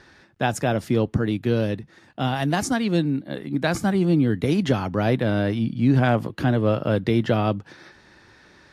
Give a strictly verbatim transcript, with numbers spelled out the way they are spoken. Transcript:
That's got to feel pretty good. Uh, and that's not even uh, that's not even your day job, right? Uh, you, you have kind of a, a day job